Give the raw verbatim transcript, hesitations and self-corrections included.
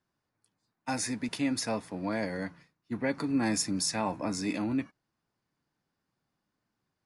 As he became self-aware, he recognized himself as the only